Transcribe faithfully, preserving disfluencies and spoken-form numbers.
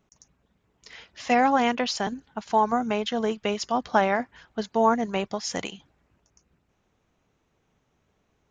Farrell Anderson, a former Major League Baseball player, was born in Maple City.